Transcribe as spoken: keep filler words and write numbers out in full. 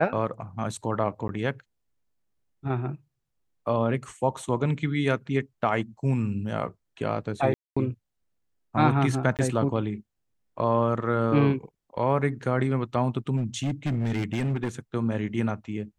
हाँ और हाँ स्कोडा कोडियक। हाँ हाँ। और एक फॉक्सवैगन की भी आती है टाइकून या क्या आता है ऐसे। टाइकून। हाँ हाँ वो हाँ तीस हाँ पैंतीस लाख टाइकून। वाली। और हम्म। अ, और एक गाड़ी में बताऊं तो तुम जीप की मेरिडियन भी दे सकते हो, मेरिडियन आती है।